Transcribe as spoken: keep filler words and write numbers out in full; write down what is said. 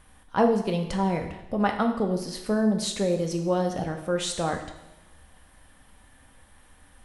I was getting tired, but my uncle was as firm and straight as he was at our first start.